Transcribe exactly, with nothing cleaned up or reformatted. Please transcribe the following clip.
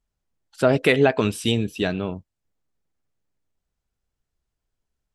Sabes qué es la conciencia, ¿no?